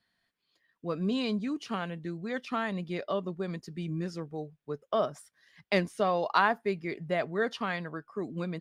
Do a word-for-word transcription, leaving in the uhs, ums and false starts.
What me and you trying to do, we're trying to get other women to be miserable with us. And so I figured that we're trying to recruit women